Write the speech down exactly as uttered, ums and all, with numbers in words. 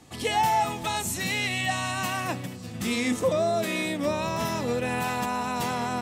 que eu fazia e foi embora.